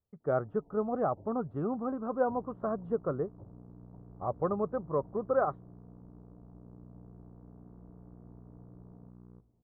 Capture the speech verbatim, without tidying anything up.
କାର୍ଯ୍ୟକ୍ରମରେ ଆପଣ ଯେଉଁଭଳି ଭାବେ ଆମକୁ ସାହାଯ୍ୟ କଲେ, ଆପଣ ମୋତେ ପ୍ରକୃତରେ